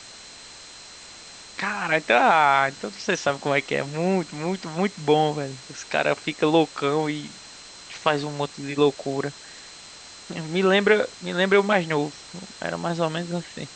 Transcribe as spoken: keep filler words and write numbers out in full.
Cara, então, ah, então você sabe como é que é. Muito, muito, muito bom, velho. Os caras ficam loucão e faz um monte de loucura. Me lembra, me lembra o mais novo. Era mais ou menos assim.